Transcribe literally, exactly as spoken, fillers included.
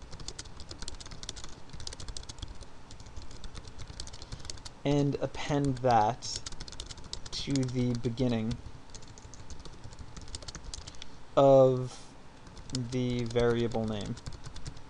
and append that to the beginning of the variable name.